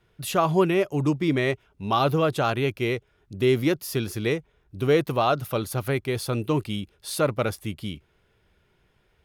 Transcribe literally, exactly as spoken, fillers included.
شاہوں نے اڈوپی میں مادھواچاریہ کے دیویت سلسلے، دویتواد فلسفہ کے سنتوں کی سرپرستی کی۔